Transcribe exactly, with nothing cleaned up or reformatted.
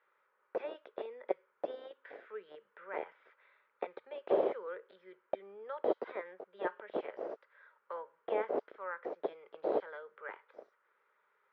Take in a deep, free breath and make sure you do not tense the upper chest or gasp for oxygen in shallow breaths.